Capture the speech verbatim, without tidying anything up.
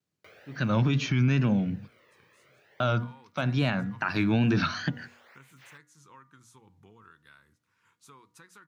就可能会去那种呃饭店打黑工，对吧？